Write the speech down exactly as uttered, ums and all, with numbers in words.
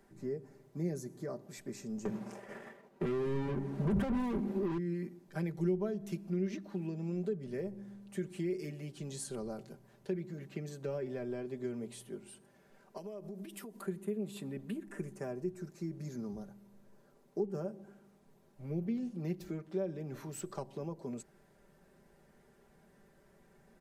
Türkiye ne yazık ki altmış beşinci Ee, bu tabii e, hani global teknoloji kullanımında bile Türkiye elli ikinci sıralarda. Tabii ki ülkemizi daha ilerlerde görmek istiyoruz. Ama bu birçok kriterin içinde bir kriterde Türkiye bir numara. O da mobil networklerle nüfusu kaplama konusu.